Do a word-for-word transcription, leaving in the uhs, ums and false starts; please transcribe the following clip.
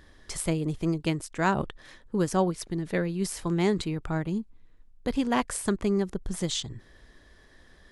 to say anything against Drought, who has always been a very useful man to your party, but he lacks something of the position.